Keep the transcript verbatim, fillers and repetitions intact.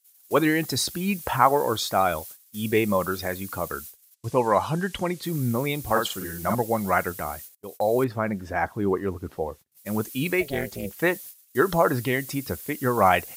Whether you're into speed, power, or style, eBay Motors has you covered. With over one hundred twenty-two million parts for your number one ride or die, you'll always find exactly what you're looking for. And with eBay Guaranteed Fit, your part is guaranteed to fit your ride